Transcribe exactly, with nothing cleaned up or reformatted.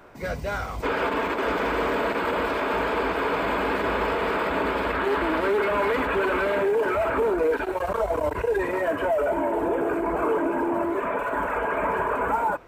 Got down. You've been waiting on me for the man. You're not cool with it. So I'm going to sit in here and try that.